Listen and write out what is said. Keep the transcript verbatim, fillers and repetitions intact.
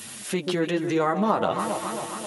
figured in the Armada.